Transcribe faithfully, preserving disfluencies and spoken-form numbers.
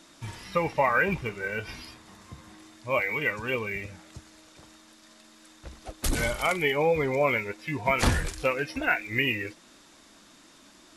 so far into this. Like, we are really... Yeah, I'm the only one in the two hundred, so it's not me.